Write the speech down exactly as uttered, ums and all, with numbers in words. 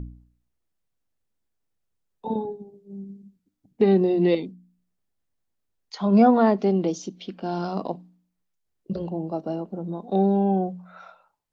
어, 네네네. 정형화된 레시피가 없는 건가 봐요, 그러면. 어,